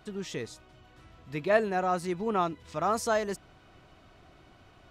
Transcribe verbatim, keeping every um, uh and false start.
دو شست. دگل نرازی بونان فرانسای